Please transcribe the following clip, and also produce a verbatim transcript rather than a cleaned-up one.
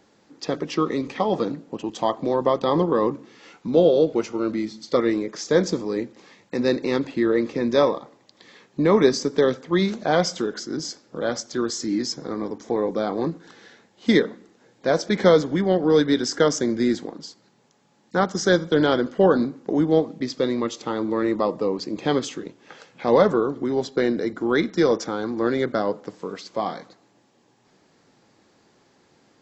temperature in Kelvin, which we'll talk more about down the road, mole, which we're going to be studying extensively, and then ampere and candela. Notice that there are three asterisks, or asterisks, I don't know the plural of that one, here. That's because we won't really be discussing these ones. Not to say that they're not important, but we won't be spending much time learning about those in chemistry. However, we will spend a great deal of time learning about the first five.